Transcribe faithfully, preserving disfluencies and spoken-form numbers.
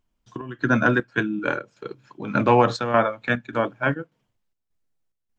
سكرول كده نقلب في ال... في... في- وندور سوا على مكان كده ولا حاجة.